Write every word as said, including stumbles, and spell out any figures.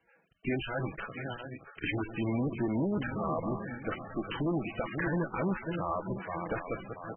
die Entscheidung treffen. Ich muss den Mut, den Mut haben, das zu tun. Ich darf keine Angst haben, dass das